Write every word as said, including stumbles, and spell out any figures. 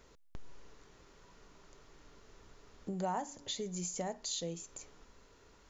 газ шестьдесят шесть